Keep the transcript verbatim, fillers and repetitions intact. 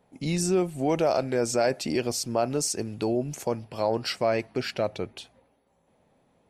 Ise wurde an der Seite ihres Mannes im Dom von Braunschweig bestattet.